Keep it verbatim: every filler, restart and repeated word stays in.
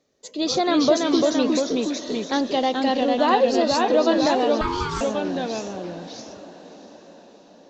Creixen en boscos mixtos, encara que rurals es troben de vegades.